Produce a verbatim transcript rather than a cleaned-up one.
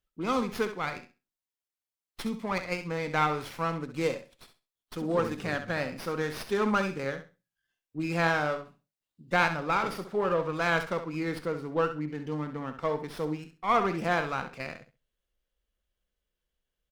we only took like two point eight million dollars from the gift towards the campaign. So there's still money there. We have gotten a lot of support over the last couple of years because of the work we've been doing during COVID. So we already had a lot of cash.